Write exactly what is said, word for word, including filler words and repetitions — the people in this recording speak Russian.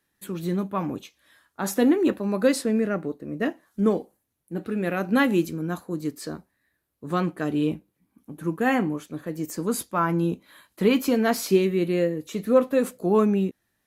суждено помочь. Остальным я помогаю своими работами, да? Но, например, одна ведьма находится в Анкаре, другая может находиться в Испании, третья на севере, четвертая в Коми.